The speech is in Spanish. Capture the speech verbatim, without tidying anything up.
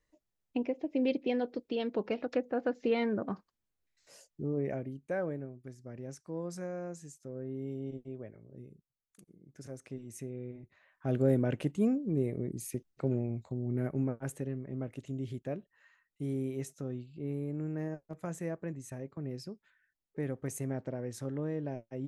¿En qué estás invirtiendo tu tiempo? ¿Qué es lo que estás haciendo? Uy, ahorita, bueno, pues varias cosas. Estoy, bueno, eh, tú sabes que hice algo de marketing, de- hice como, como una, un máster en, en marketing digital y estoy en una fase de aprendizaje con eso, pero pues se me atravesó lo de la I A